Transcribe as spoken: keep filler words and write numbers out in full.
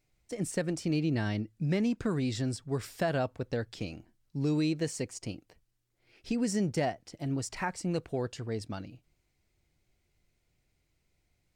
In seventeen eighty-nine, many Parisians were fed up with their king, Louis the sixteenth. He was in debt and was taxing the poor to raise money.